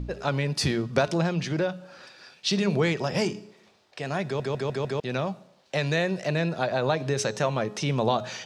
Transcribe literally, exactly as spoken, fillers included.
I mean, to Bethlehem, Judah. She didn't wait like, hey, can I go, go, go, go, go, you know? And then, and then I, I like this, I tell my team a lot.